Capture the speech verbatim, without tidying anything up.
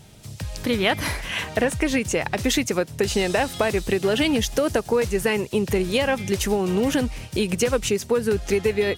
Привет. Расскажите, опишите вот точнее, да, в паре предложений, что такое дизайн интерьеров, для чего он нужен и где вообще используют три дэ